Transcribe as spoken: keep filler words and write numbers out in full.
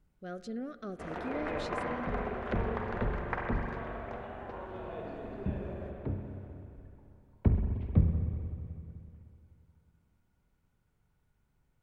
Well, General, I'll take your order, she said.